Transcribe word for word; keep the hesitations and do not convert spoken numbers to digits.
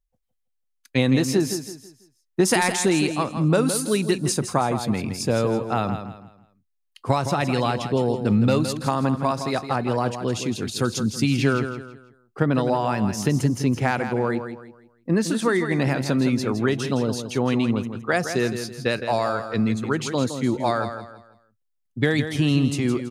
And this is, this actually uh, mostly didn't surprise me. So um, cross-ideological, the most common cross-ideological issues are search and seizure, criminal law, and the sentencing category. And this is where you're going to have some of these originalists joining with progressives that are, and these originalists who are very keen to